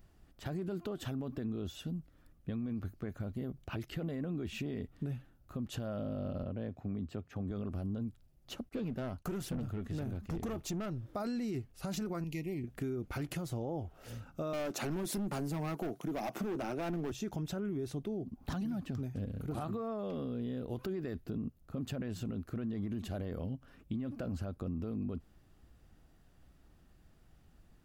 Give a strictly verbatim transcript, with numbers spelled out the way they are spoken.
자기들도 잘못된 것은 명명백백하게 밝혀내는 것이 네. 검찰의 국민적 존경을 받는 첩경이다. 그렇습니다. 그렇게 네. 생각해요. 부끄럽지만 빨리 사실관계를 그 밝혀서 어, 잘못은 반성하고 그리고 앞으로 나가는 것이 검찰을 위해서도 당연하죠. 네. 네. 과거에 어떻게 됐든 검찰에서는 그런 얘기를 잘해요. 인혁당 사건 등 뭐